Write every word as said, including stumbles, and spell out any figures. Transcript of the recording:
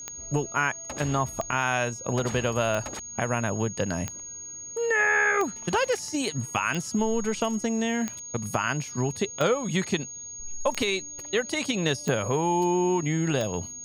will act enough as a little bit of a... I ran out of wood, didn't I? No! Did I just see advanced mode or something there? Advanced rotate. Oh, you can... Okay, they're taking this to a whole new level.